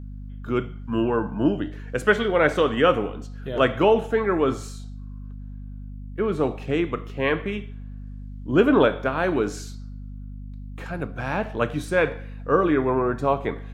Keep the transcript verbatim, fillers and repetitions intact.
good more movie, especially when I saw the other ones. Yeah. Like Goldfinger was, it was okay but campy. Live and Let Die was kind of bad. Like you said earlier when we were talking,